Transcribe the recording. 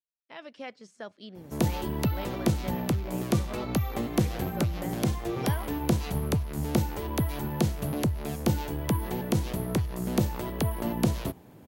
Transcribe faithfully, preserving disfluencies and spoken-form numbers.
Ever catch yourself eating the same flavorless dinner three days in a row? Craving something better? Well,